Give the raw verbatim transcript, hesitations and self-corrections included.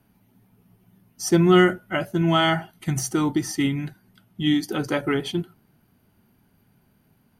Similar earthenware can still be seen used as decoration.